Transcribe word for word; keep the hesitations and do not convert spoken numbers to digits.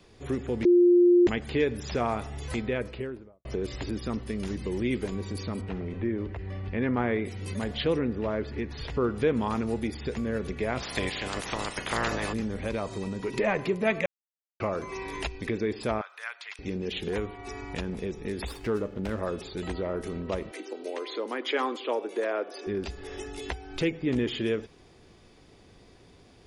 fruitful. My kids saw, hey, Dad cares about this. This is something we believe in. This is something we do. And in my my children's lives, it spurred them on, and we'll be sitting there at the gas station. I'll fill up the car, and they lean their head out the window and go, Dad, give that guy a card. Because they saw Dad take the initiative, and it is stirred up in their hearts the desire to invite people more. So my challenge to all the dads is take the initiative.